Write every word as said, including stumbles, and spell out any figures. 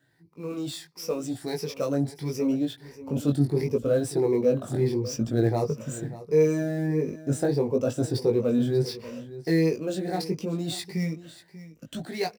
num nicho que são as influências, que além de tuas amigas, começou tudo com a Rita Pereira, se eu não me engano, corrija-me se eu estiver errado. Uh, eu sei, já me contaste essa história várias vezes, uh, mas agarraste aqui um nicho que tu queria,